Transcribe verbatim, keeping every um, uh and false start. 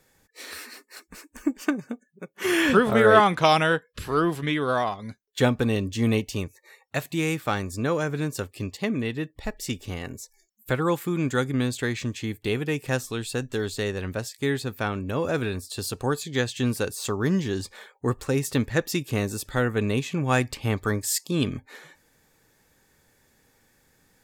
Prove All me right. wrong, Connor. Prove me wrong. Jumping in, June eighteenth. F D A finds no evidence of contaminated Pepsi cans. Federal Food and Drug Administration Chief David A. Kessler said Thursday that investigators have found no evidence to support suggestions that syringes were placed in Pepsi cans as part of a nationwide tampering scheme.